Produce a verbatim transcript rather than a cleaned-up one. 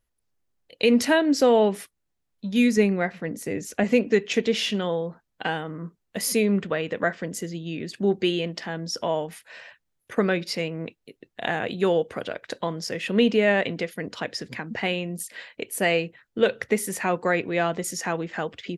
in terms of using references, I think the traditional um, assumed way that references are used will be in terms of promoting uh, your product on social media in different types of campaigns. It's a, look, this is how great we are. This is how we've helped people